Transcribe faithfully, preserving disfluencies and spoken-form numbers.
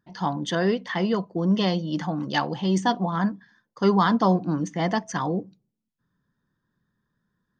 塘咀體育館嘅兒童遊戲室玩，佢玩到唔捨得走。